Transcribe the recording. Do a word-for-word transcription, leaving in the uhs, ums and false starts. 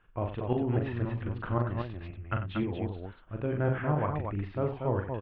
After all Miss Middleton's kindness to me, and yours, I don't know how I could be so horrid